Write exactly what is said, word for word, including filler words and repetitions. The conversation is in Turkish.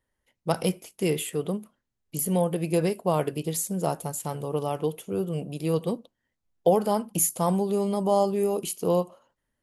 Ben Etlik'te yaşıyordum. Bizim orada bir göbek vardı, bilirsin zaten, sen de oralarda oturuyordun, biliyordun. Oradan İstanbul yoluna bağlıyor. İşte o